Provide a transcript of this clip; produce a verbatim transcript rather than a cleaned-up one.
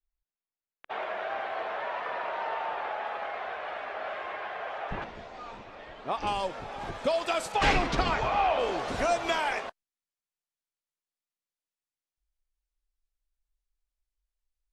Uh-oh. Goldust final cut. Whoa! Good night.